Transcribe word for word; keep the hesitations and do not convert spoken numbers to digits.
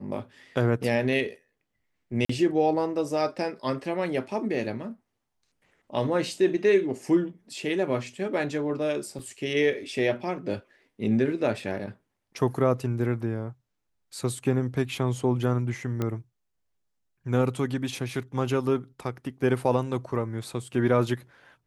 aslında. Evet. Yani Neji bu alanda zaten antrenman yapan bir eleman. Ama işte bir de full şeyle başlıyor. Bence burada Sasuke'yi şey yapardı. İndirirdi aşağıya. Çok rahat indirirdi ya. Sasuke'nin pek şansı olacağını düşünmüyorum. Naruto gibi şaşırtmacalı taktikleri falan da kuramıyor. Sasuke birazcık